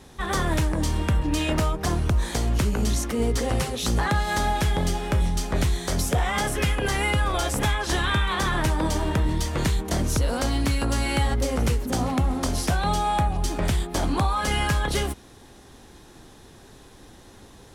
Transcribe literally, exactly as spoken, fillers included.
Мій вокал гірський кришталь, все змінилось, на жаль. Танцюю, ніби я під гіпнозом, на мої очі.